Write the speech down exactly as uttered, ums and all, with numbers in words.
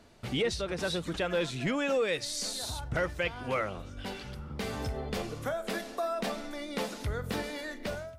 Y esto que estás escuchando es Huey Lewis, Perfect World.